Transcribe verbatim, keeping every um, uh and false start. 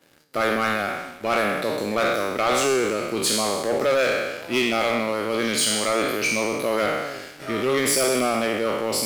taj Manja barem tokom leta obrađuju, da kuće malo poprave i naravno ove godine ćemo uraditi još mnogo toga i u drugim selima, negde oko